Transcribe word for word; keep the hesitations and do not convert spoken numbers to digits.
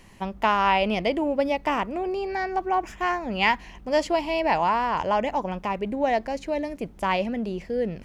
กำลังกายเนี่ยได้ดูบรรยากาศนู่นนี่นั่นรอบๆข้างอย่างเงี้ยมันก็ช่วยให้แบบว่าเราได้ออกกำลังกายไปด้วยแล้วก็ช่วยเรื่องจิตใจให้มันดีขึ้น